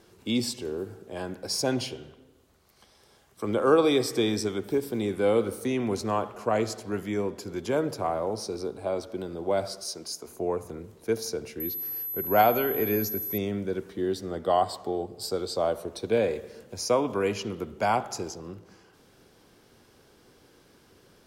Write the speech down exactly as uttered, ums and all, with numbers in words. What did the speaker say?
Easter, and Ascension. From the earliest days of Epiphany, though, the theme was not Christ revealed to the Gentiles, as it has been in the West since the fourth and fifth centuries, but rather it is the theme that appears in the gospel set aside for today, a celebration of the baptism